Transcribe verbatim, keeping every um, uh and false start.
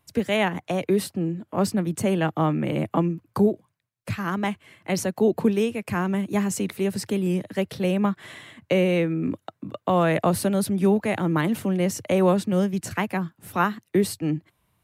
inspirere af Østen, også når vi taler om, øh, om god karma, altså god kollega-karma. Jeg har set flere forskellige reklamer, øhm, og, og sådan noget som yoga og mindfulness er jo også noget, vi trækker fra Østen.